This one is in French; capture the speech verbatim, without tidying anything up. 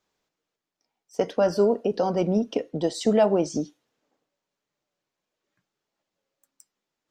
Cet oiseau est endémique de Sulawesi.